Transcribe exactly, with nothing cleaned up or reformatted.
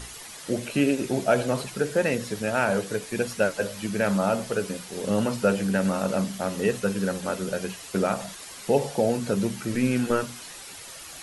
o que o- as nossas preferências, né? Ah, eu prefiro a cidade de Gramado, por exemplo. Eu amo a cidade de Gramado, a- amei a cidade de Gramado, a vez que fui lá, por conta do clima,